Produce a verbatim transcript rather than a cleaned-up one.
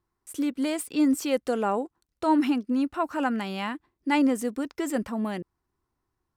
"Sleepless इन सिएटोल"आव टम हेंकनि फाव खालामनाया नायनो जोबोद गोजोनथावमोन।